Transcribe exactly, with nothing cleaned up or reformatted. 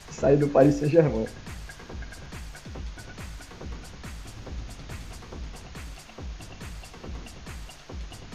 Sai do Paris Saint-Germain.